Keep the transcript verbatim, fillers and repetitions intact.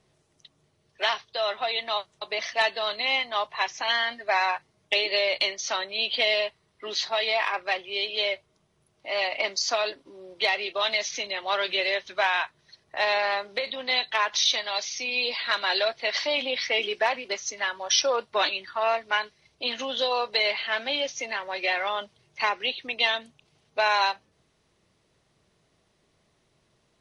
رفتارهای نابخردانه، ناپسند و غیر انسانی که روزهای اولیه امسال گریبان سینما رو گرفت و بدون قدرشناسی حملات خیلی خیلی بدی به سینما شد. با این حال من این روز رو به همه سینماگران تبریک میگم و